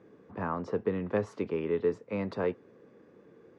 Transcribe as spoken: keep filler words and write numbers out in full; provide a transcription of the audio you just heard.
compounds have been investigated as anti